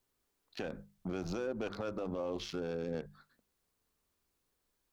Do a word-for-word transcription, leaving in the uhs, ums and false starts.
כן, וזה בהחלט דבר ש...